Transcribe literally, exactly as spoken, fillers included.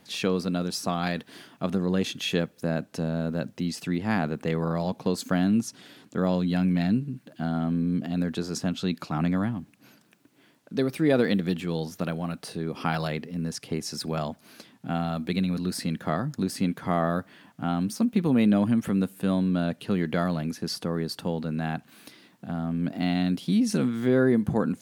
shows another side of the relationship that uh, that these three had, that they were all close friends, they're all young men, um, and they're just essentially clowning around. There were three other individuals that I wanted to highlight in this case as well, uh, beginning with Lucien Carr. Lucien Carr, um, some people may know him from the film uh, Kill Your Darlings. His story is told in that. Um, and he's a very important